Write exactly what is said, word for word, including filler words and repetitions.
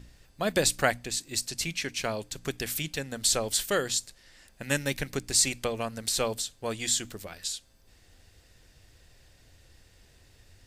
My best practice is to teach your child to put their feet in themselves first, and then they can put the seatbelt on themselves while you supervise.